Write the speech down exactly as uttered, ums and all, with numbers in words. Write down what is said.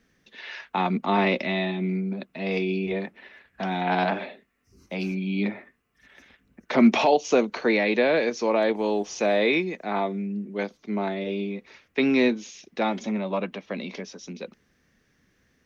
Um, I am a uh, a compulsive creator is what I will say, um, with my fingers dancing in a lot of different ecosystems at